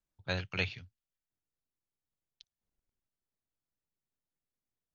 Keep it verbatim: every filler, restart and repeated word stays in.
época del colegio.